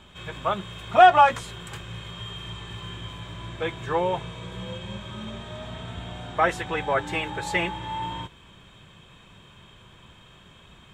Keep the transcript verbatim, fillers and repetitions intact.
Hit the button. Curb lights! Big draw. Basically by ten percent.